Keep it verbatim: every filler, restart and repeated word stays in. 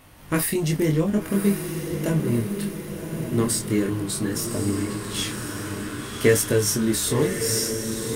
a fim de melhor aproveitamento nós termos nesta noite. Que estas lições